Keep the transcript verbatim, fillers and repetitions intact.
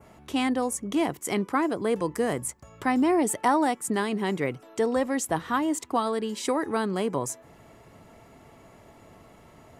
candles, gifts, and private label goods, Primera's L X nine hundred delivers the highest quality short-run labels